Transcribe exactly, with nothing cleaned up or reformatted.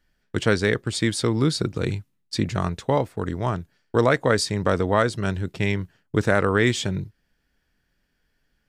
which Isaiah perceived so lucidly, see John twelve forty-one, were likewise seen by the wise men who came with adoration